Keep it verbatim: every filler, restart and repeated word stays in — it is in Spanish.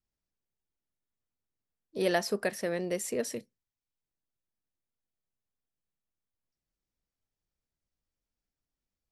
Y el azúcar se vende sí o sí.